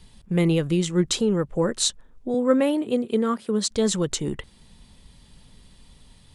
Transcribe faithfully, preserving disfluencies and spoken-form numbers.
Many of these routine reports will remain in innocuous desuetude.